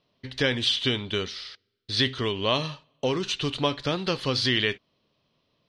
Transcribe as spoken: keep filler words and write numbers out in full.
zikirden üstündür. Zikrullah, oruç tutmaktan da fazilet.